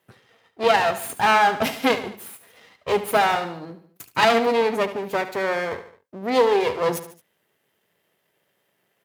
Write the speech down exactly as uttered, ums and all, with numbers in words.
Yes, um, it's it's um, I am the new executive director. Really, it was